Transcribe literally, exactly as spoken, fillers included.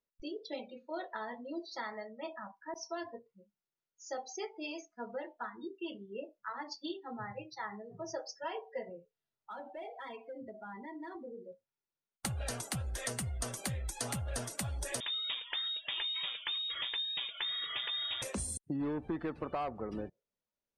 T twenty four hour news channel में आपका स्वागत है। सबसे तेज खबर पाने के लिए आज ही हमारे चैनल को सब्सक्राइब करें और बेल आइकन दबाना ना भूलें। यूपी के प्रतापगढ़ में